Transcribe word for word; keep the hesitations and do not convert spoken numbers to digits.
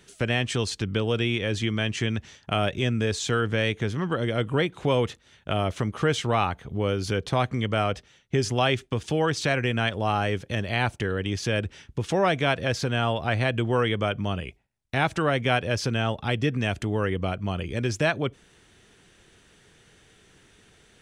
financial stability, as you mentioned, uh, in this survey. Because remember, a, a great quote uh, from Chris Rock was uh, talking about his life before Saturday Night Live and after. And he said, before I got S N L, I had to worry about money. After I got S N L, I didn't have to worry about money. And is that what